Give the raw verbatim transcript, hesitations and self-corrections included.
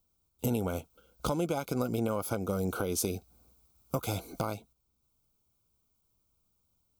Anyway, call me back and let me know if I'm going crazy. Okay, bye.